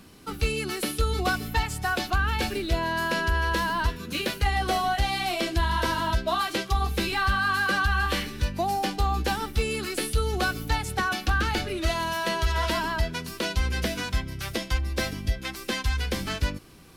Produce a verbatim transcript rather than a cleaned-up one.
Vila e sua festa vai brilhar. Viver Lorena, pode confiar. Com o bom da Vila e sua festa vai brilhar.